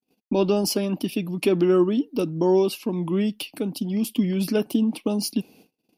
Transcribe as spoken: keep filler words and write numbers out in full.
Modern scientific vocabulary that borrows from Greek continues to use Latin transliteration.